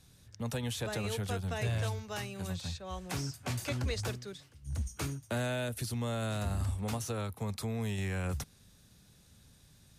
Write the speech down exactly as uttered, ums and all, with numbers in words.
Não tenho os sete anos. Bem, eu papei é. tão bem hoje ao almoço. O que é que comeste, Arthur? Uh, fiz uma, uma massa com atum e... Uh,